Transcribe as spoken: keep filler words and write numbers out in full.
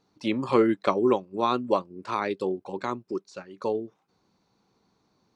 點去九龍灣宏泰道嗰間缽仔糕